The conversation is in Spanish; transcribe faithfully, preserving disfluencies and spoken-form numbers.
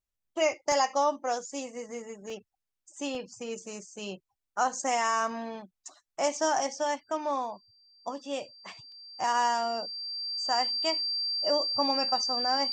Te, te la compro, sí, sí, sí, sí, sí. Sí, sí, sí, sí. O sea, mm, eso, eso es como, oye, ah, ¿sabes qué? Eh, Como me pasó una vez